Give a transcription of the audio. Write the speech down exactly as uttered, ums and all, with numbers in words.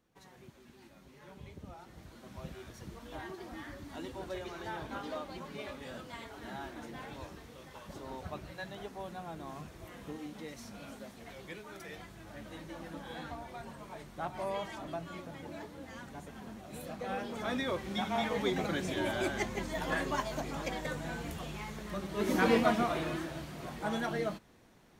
Yung dito ah. Ito po dito sa gitna. Ali po ba yung ano nyo? Yan. So pag inano nyo po ng ano, two inches. Ganun na din. Intindi nyo po. Tapos, abanti pa po. Lapit po. Ah, hindi o. Hindi ko ba yung press yan? Ano na kayo?